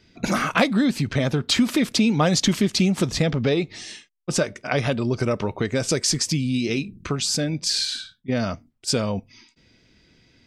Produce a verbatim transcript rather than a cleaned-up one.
I agree with you, Panther. two fifteen minus two fifteen for the Tampa Bay. What's that? I had to look it up real quick. That's like sixty-eight percent. Yeah. So